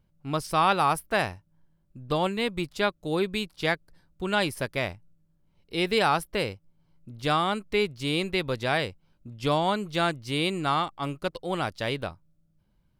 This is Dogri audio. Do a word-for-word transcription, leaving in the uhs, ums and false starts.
मसाल आस्तै, दौनें बिच्चा कोई बी चेक भुनाई सकै; एह्‌दे आस्तै जान ते जेन दे बजाए जॉन जां जेन नांऽ अंकत होना चाहिदा।